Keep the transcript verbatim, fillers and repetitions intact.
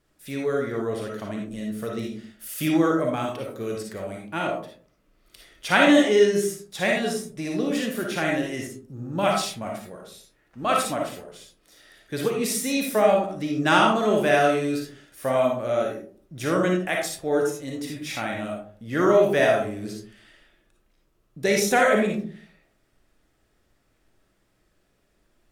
Fewer euros are coming in for the fewer amount of goods going out. China is, China's, the illusion for China is much, much worse. Much, much worse. Because what you see from the nominal values from uh, German exports into China, euro values, they start, I mean,